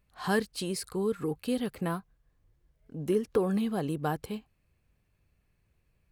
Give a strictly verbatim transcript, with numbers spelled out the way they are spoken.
ہر چیز کو روکے رکھنا دل توڑنے والی بات ہے۔